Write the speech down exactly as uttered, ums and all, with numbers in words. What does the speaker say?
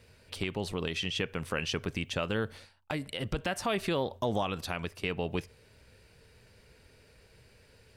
Cable's relationship and friendship with each other. I, but that's how I feel a lot of the time with Cable. With